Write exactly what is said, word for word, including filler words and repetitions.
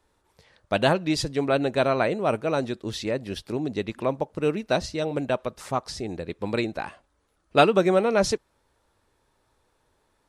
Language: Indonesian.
Padahal di sejumlah negara lain, warga lanjut usia justru menjadi kelompok prioritas yang mendapat vaksin dari pemerintah. Lalu bagaimana nasib